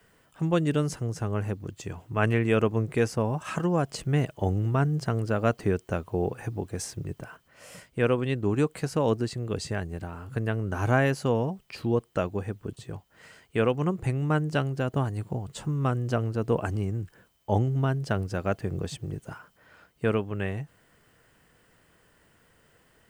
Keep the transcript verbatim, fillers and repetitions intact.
한번 이런 상상을 해보지요. 만일 여러분께서 하루아침에 억만장자가 되었다고 해보겠습니다. 여러분이 노력해서 얻으신 것이 아니라 그냥 나라에서 주었다고 해보지요. 여러분은 백만장자도 아니고 천만장자도 아닌 억만장자가 된 것입니다. 여러분의